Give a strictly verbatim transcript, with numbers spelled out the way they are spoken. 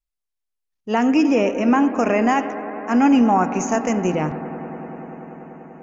Langile emankorrenak anonimoak izaten dira.